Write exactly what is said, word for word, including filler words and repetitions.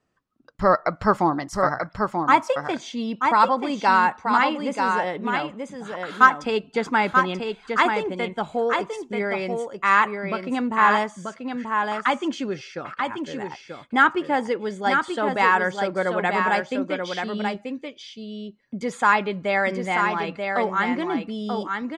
per, performance per, for her. Performance I think for her. that she probably that got she probably my, this got is a, my know, this is a hot know, take, just my opinion. Take, just I my think opinion. that the whole I think experience, the whole experience at Buckingham Palace, at Buckingham Palace. I think she was shook. I think she that. was shook. Not because that. it was like so bad or so good or whatever, but I think that whatever. But I think that she decided there and then like, oh, I'm gonna be, oh, I'm gonna.